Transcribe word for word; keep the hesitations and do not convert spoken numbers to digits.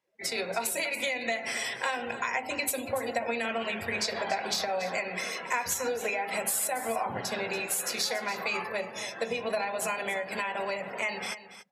Too. I'll say it again that um, I think it's important that we not only preach it, but that we show it. And absolutely, I've had several opportunities to share my faith with the people that I was on American Idol with. And, and